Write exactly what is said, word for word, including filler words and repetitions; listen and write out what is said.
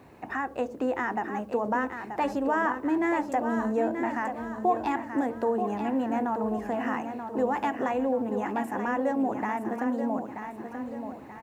ภาพ เอช ดี อาร์ แบบในตัวบ้างแต่คิดว่าไม่น่าจะมีเยอะนะคะพวกแอปเหมยตูอย่างเงี้ยไม่มีแน่นอนตรงนี้เคยถ่ายหรือว่าแอป Lightroom อย่างเงี้ยมันสามารถเลือกโหมดได้มันก็จะมีโหมด